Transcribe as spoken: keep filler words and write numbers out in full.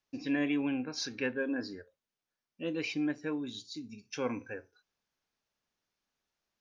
n tnariwin d aṣeggad amaziɣ, ala kemm a tawizet i d-yeččuren tiṭ.